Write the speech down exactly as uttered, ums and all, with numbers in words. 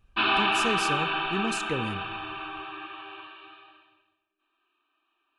Don't say so. We must go in.